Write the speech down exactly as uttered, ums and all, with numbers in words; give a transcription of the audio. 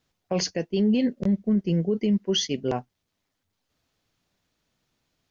Els que tinguin un contingut impossible.